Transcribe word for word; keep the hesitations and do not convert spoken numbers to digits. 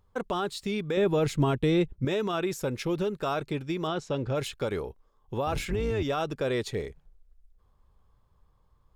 બે હજાર પાંચથી બે વર્ષ માટે, મેં મારી સંશોધન કારકિર્દીમાં સંઘર્ષ કર્યો, વાર્ષ્ણેય યાદ કરે છે.